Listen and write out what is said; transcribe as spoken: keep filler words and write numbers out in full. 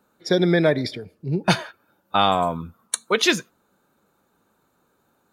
ten to midnight Eastern. Mm-hmm. um, which is